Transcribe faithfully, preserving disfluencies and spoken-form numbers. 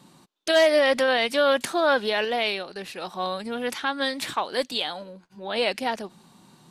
对对对，就特别累，有的时候就是他们吵的点我也 get